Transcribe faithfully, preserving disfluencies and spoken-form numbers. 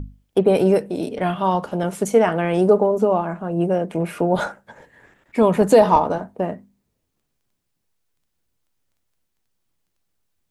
一边一个一，然后可能夫妻两个人一个工作，然后一个读书，这种是最好的。对，